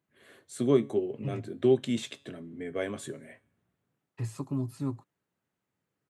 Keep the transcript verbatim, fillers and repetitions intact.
すごいこう、ええ。なんていうの、同期意識っていうのは芽生えますよね。結束も強く